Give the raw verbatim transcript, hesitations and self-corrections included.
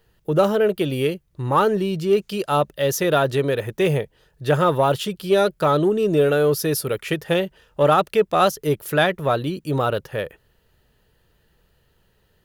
उदाहरण के लिए, मान लीजिए कि आप ऐसे राज्य में रहते हैं, जहाँ वार्षिकियाँ कानूनी निर्णयों से सुरक्षित हैं, और आपके पास एक फ़्लैट वाली इमारत है.